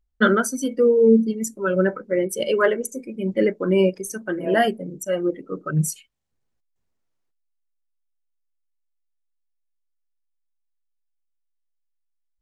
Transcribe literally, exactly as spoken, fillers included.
No, no sé si tú tienes como alguna preferencia. Igual he visto que gente le pone queso panela y también sabe muy rico con eso.